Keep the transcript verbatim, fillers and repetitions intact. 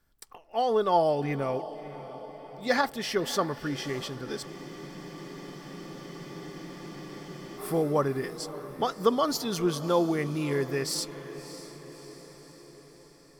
all in all, you know, you have to show some appreciation to this for what it is. The Munsters was nowhere near this